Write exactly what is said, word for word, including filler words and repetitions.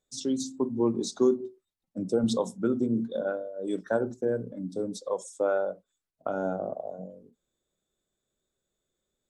street football is good in terms of building uh, your character, in terms of uh, uh,